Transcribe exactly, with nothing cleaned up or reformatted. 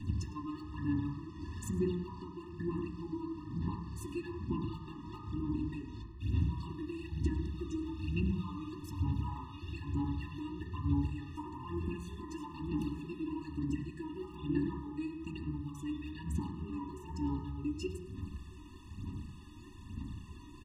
Kecamatan Padang sembilan Oktober dua ribu dua puluh empat sekira pukul delapan empat puluh W I B. Pengemudi yang jatuh ke jurang ini mengalami kerusakan parah, diantaranya ban depan mobil yang patah. Lokasi kecelakaan mobil diduga terjadi karena pengendara mobil tidak menguasai medan saat melintasi jalanan licin.